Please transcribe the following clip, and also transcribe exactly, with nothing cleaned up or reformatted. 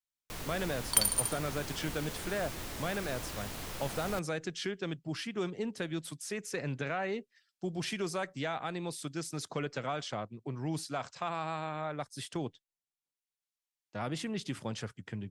Meinem Erzfeind. Auf der anderen Seite chillt er mit Flair. Meinem Erzfeind. Auf der anderen Seite chillt er mit Bushido im Interview zu C C N drei, wo Bushido sagt, ja, Animus zu dissen ist Kollateralschaden. Und Roos lacht, hahaha, lacht sich tot. Da habe ich ihm nicht die Freundschaft gekündigt.